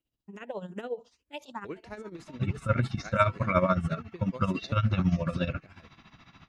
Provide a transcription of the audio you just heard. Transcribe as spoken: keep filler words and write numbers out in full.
Nada đâu. Thế thì bà Fue registrado por la banda, con producción de Morder.